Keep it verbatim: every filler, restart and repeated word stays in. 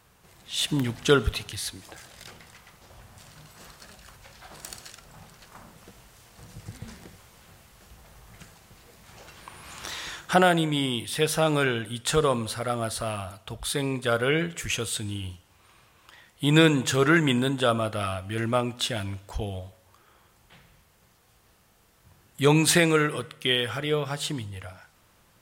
십육 절부터 읽겠습니다. 하나님이 세상을 이처럼 사랑하사 독생자를 주셨으니 이는 저를 믿는 자마다 멸망치 않고 영생을 얻게 하려 하심이니라.